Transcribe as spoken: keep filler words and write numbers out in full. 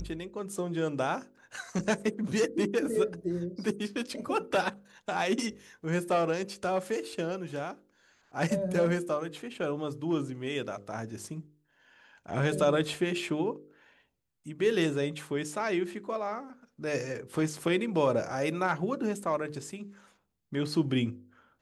não tinha nem condição de andar. Aí, beleza, deixa eu te contar. Aí o restaurante tava fechando já. Aí até o Aham, restaurante fechou, era umas duas e meia da tarde, assim. Aí o aham. restaurante fechou e beleza, a gente foi, saiu, ficou lá, né, foi, foi indo embora. Aí na rua do restaurante, assim, meu sobrinho.